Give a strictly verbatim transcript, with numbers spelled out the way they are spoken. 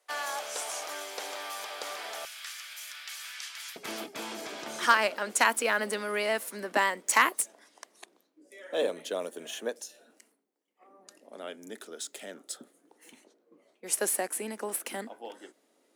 Hi, I'm Tatiana De Maria from the band Tat. Hey, I'm Jonathan Schmidt. And I'm Nicholas Kent. You're so sexy, Nicholas Kent.